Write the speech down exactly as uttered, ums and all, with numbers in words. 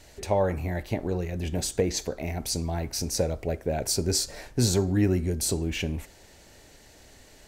guitar in here. I can't really, there's no space for amps and mics and setup like that. So this, this is a really good solution.